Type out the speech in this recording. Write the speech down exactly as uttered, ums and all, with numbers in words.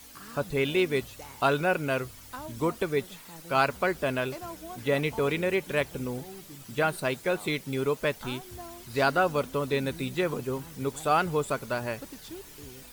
ਹਥੇਲੀ ਵਿੱਚ ulnar nerve, ਗੁੱਟ ਵਿੱਚ ਕਾਰਪਲ ਟਨਲ, ਜੈਨੀਟੋਰੀਨਰੀ ਟ੍ਰੈਕਟ ਨੂੰ ਜਾਂ ਸਾਈਕਲ ਸੀਟ ਨਿਊਰੋਪੈਥੀ ਜ਼ਿਆਦਾ ਵਰਤੋਂ ਦੇ ਨਤੀਜੇ ਵਜੋਂ ਨੁਕਸਾਨ ਹੋ ਸਕਦਾ ਹੈ।